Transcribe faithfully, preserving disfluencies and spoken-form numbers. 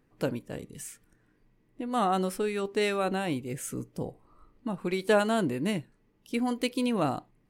たみたいです。で、まあ、あの、そういう予定はないですと。まあ、フリーターなんでね、基本的には